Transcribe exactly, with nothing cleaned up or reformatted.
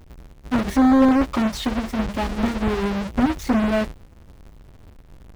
Auxiliary constables in Canada were not similar